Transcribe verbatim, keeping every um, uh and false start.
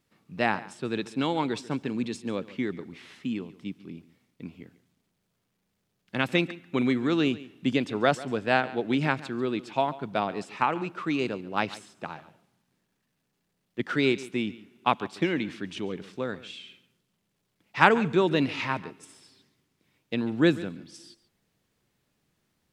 That, so that it's no longer something we just know up here, but we feel deeply in here. And I think when we really begin to wrestle with that, what we have to really talk about is how do we create a lifestyle that creates the opportunity for joy to flourish? How do we build in habits and rhythms